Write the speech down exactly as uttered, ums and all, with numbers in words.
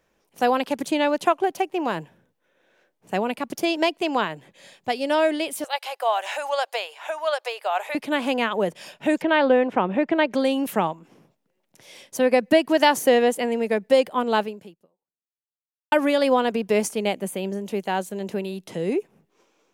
If they want a cappuccino with chocolate, take them one. If they want a cup of tea, make them one. But, you know, let's just, okay, God, who will it be? Who will it be, God? Who can I hang out with? Who can I learn from? Who can I glean from? So we go big with our service, and then we go big on loving people. I really want to be bursting at the seams in two thousand twenty-two.